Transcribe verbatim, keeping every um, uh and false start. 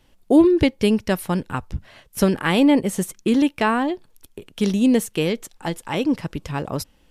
unbedingt davon ab. Zum einen ist es illegal, geliehenes Geld als Eigenkapital auszugeben.